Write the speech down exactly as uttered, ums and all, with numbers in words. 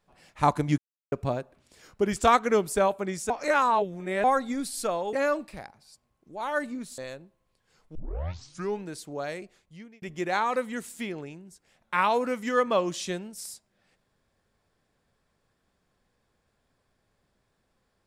How come you get a putt? But he's talking to himself and he's saying, oh, man, are you so downcast? Why are you saying, feeling this way? You need to get out of your feelings, out of your emotions.